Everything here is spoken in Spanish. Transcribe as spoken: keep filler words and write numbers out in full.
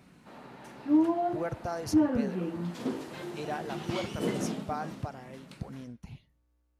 Puerta de San Pedro. Era la puerta principal para el poniente.